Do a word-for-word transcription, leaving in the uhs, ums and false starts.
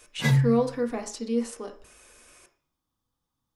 She curled her fastidious lip.